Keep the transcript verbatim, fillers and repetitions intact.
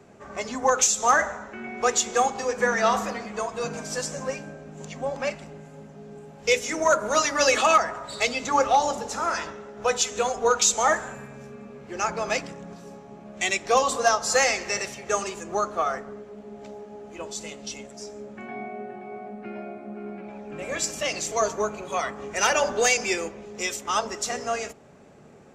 and you work smart, but you don't do it very often and you don't do it consistently, you won't make it. If you work really, really hard and you do it all of the time, but you don't work smart, you're not going to make it. And it goes without saying that if you don't even work hard, you don't stand a chance. Now here's the thing as far as working hard, and I don't blame you if I'm the ten millionth